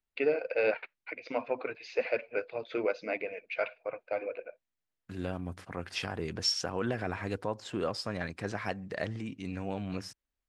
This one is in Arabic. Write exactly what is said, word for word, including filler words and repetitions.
كده آه، حاجة اسمها فقرة الساحر طه دسوقي وأسماء جلال، مش عارف اتفرجت عليه ولا لأ. لا ما اتفرجتش عليه، بس هقول لك على حاجه. طه دسوقي اصلا يعني كذا حد قال لي ان هو ممثل